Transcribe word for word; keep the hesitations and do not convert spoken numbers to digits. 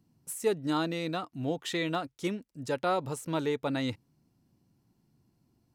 स्य ಜ್ಞಾನೇನ ಮೋಕ್ಷೇಣ ಕಿಂ ಜಟಾಭಸ್ಮಲೇಪನೈಃ।